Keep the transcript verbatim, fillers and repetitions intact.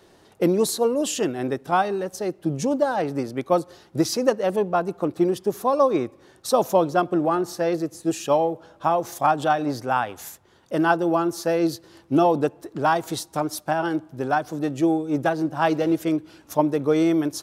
a new solution, and they try, let's say, to Judaize this, because they see that everybody continues to follow it. So, for example, one says it's to show how fragile is life. Another one says, no, that life is transparent, the life of the Jew, it doesn't hide anything from the Goyim, and so